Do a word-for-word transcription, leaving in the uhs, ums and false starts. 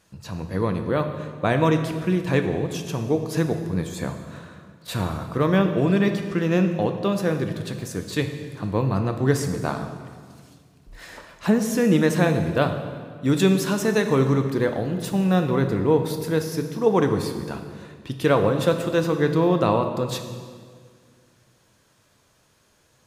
장문 백 원이고요. 말머리 키플리 달고 추천곡 세 곡 보내주세요. 자, 그러면 오늘의 키플리는 어떤 사연들이 도착했을지 한번 만나보겠습니다. 한스님의 사연입니다. 요즘 사 세대 걸그룹들의 엄청난 노래들로 스트레스 뚫어버리고 있습니다. 비키라 원샷 초대석에도 나왔던 친...